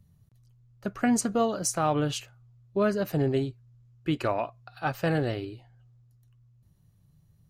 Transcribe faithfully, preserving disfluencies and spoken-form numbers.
The principle established was affinity begot affinity.